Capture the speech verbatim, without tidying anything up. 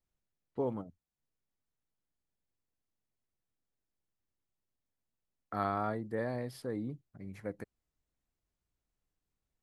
Pô, mano. A ideia é essa aí. A gente vai